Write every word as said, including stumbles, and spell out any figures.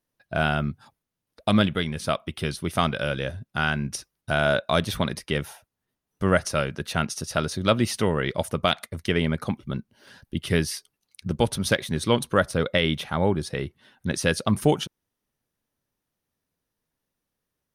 Um, I'm only bringing this up because we found it earlier, and uh, I just wanted to give Barretto the chance to tell us a lovely story off the back of giving him a compliment, because the bottom section is Lawrence Barretto, age, how old is he? And it says, unfortunately,